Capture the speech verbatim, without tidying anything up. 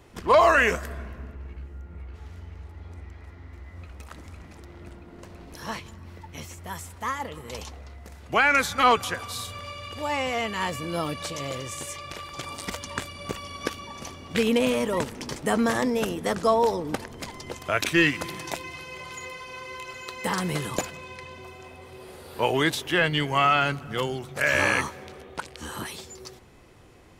Gloria! Ay, estás tarde. Buenas noches. Buenas noches. Dinero, the money, the gold. Aquí. Dámelo. Oh, it's genuine, you old hag. Ay.